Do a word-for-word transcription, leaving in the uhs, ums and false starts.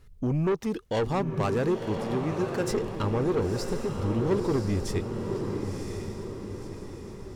উন্নতির অভাব বাজারে প্রতিযোগীদের কাছে আমাদের অবস্থাকে দুর্বল করে দিয়েছে।